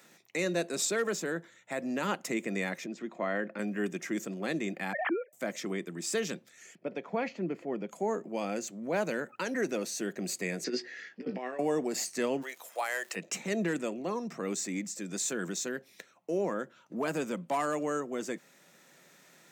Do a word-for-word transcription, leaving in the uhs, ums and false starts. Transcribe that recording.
and that the servicer had not taken the actions required under the Truth in Lending Act to effectuate the rescission. But the question before the court was whether, under those circumstances, the borrower was still required to tender the loan proceeds to the servicer, or whether the borrower was a